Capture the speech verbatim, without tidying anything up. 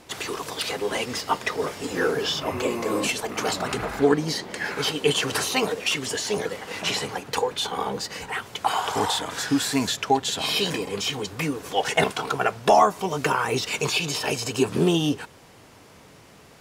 Beautiful. She had legs up to her ears. Okay, dude. She's like dressed like in the forties. And she, and she was the singer there. She was the singer there. She sang like torch songs. And I, oh, torch songs? Who sings torch songs? She did, and she was beautiful. And I'm talking about a bar full of guys, and she decides to give me